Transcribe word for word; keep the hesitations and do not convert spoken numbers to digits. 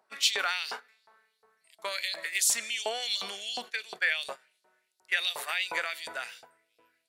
tirar esse mioma no útero dela e ela vai engravidar.